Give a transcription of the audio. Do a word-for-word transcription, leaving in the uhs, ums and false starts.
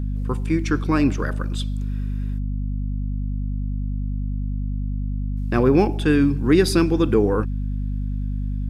for future claims reference. Now we want to reassemble the door